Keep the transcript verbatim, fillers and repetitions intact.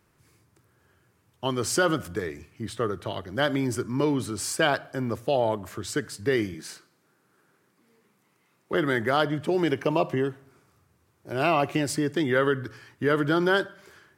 On the seventh day, he started talking. That means that Moses sat in the fog for six days. Wait a minute, God, you told me to come up here, and now I can't see a thing. You ever, you ever done that?